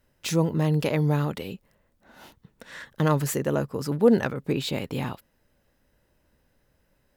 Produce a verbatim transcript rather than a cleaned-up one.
drunk men getting rowdy. And obviously the locals wouldn't have appreciated the outfit.